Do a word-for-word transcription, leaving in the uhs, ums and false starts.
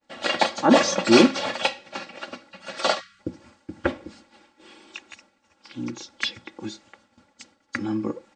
Alles gut. Let's check with number